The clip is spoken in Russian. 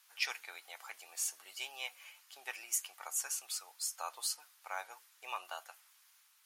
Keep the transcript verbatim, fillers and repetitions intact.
подчеркивает необходимость соблюдения Кимберлийским процессом своего статуса, правил и мандата.